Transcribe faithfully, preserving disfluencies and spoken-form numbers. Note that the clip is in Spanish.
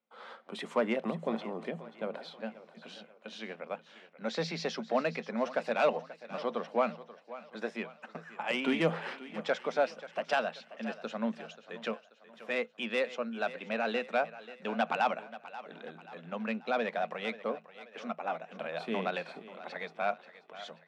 Pues si fue ayer, ¿no? Cuando se anunció, ya verás. Ya, eso, eso sí que es verdad. No sé si se supone que tenemos que hacer algo, nosotros, Juan. Es decir, hay ¿Tú y yo? muchas cosas tachadas en estos anuncios. De hecho, C y D son la primera letra de una palabra. El, el, el nombre en clave de cada proyecto es una palabra, en realidad, sí, no una letra. Lo que pasa es que está, pues eso,